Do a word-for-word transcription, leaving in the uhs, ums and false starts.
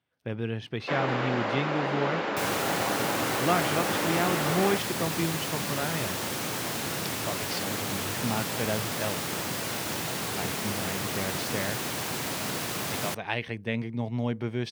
We hebben er een speciale nieuwe jingle voor. Lars, wat is voor jou het mooiste kampioenschap van Ajax? Wat ik zelf heb gemaakt in tweeduizend elf. vijftien mei, de derde ster. Ik had er eigenlijk denk ik nog nooit bewust